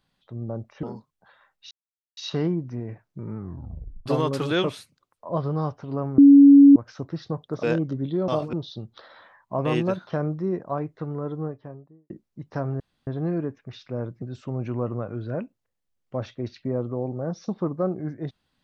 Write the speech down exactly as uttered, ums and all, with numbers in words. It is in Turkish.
Ben tüm şeydi. Hmm, Adını hatırlıyor musun? Adını hatırlamıyorum. Bak satış noktası Ve, neydi biliyor ah, musun? Adamlar neydi? kendi itemlarını, kendi itemlerini üretmişlerdi sunucularına özel. Başka hiçbir yerde olmayan sıfırdan